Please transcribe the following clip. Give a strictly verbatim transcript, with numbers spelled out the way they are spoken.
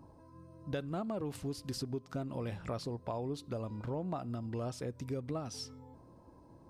Dan nama Rufus disebutkan oleh Rasul Paulus dalam Roma enam belas ayat tiga belas.